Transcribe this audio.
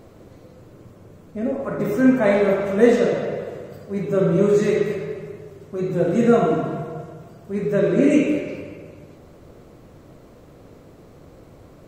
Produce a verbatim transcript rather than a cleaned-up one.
you know, a different kind of pleasure with the music, with the rhythm, with the lyric.